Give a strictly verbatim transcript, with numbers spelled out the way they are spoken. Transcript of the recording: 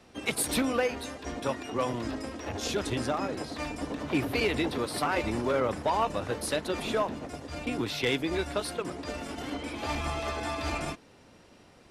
It's too late, Duck groaned and shut his eyes. He veered into a siding where a barber had set up shop. He was shaving a customer.